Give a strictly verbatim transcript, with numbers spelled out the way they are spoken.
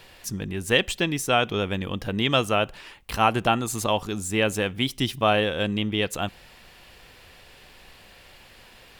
Wenn ihr selbstständig seid oder wenn ihr Unternehmer seid, gerade dann ist es auch sehr, sehr wichtig, weil äh, nehmen wir jetzt einfach